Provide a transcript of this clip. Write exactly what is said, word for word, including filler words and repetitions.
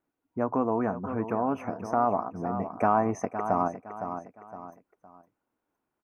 有個老人去左長沙灣永寧街食齋